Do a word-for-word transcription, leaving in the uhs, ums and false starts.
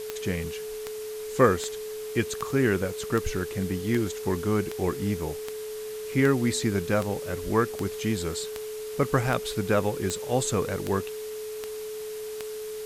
exchange. First, it's clear that Scripture can be used for good or evil. Here we see the devil at work with Jesus, but perhaps the devil is also at work